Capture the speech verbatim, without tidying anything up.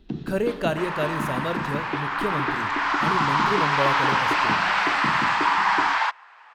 खरे कार्यकारी सामर्थ्य मुख्यमंत्री आणि मंत्रिमंडळाकडे असते.